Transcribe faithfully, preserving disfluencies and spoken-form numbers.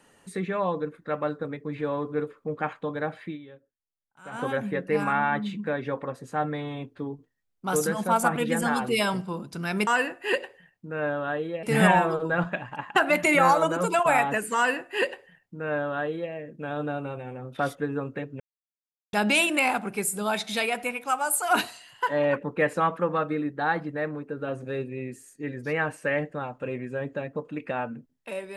Ser geógrafo, trabalho também com geógrafo, com cartografia, Ah, cartografia legal. temática, geoprocessamento, Mas tu toda não essa faz a parte de previsão do análise. tempo. Tu não é Não, aí é. Não, meteorólogo. não. Não, Meteorólogo tu não não é, tu é faço. só. Não, aí é. Não, não, não, não, não. Não faço previsão do tempo, não. Ainda bem, né? Porque senão eu acho que já ia ter reclamação. É, porque essa é uma probabilidade, né? Muitas das vezes eles nem acertam a previsão, então é complicado. É